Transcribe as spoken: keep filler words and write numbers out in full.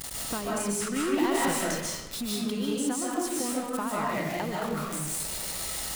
By a supreme effort, he regained some of his former fire and eloquence.